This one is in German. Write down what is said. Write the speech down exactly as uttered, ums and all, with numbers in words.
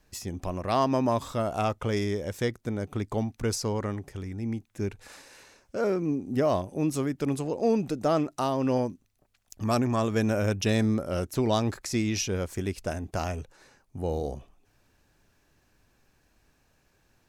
bisschen Panorama machen, auch ein bisschen Effekte, ein bisschen Kompressoren, ein bisschen Limiter, ähm, ja, und so weiter und so fort. Und dann auch noch manchmal, wenn ein Jam äh, zu lang war, äh, vielleicht ein Teil, wo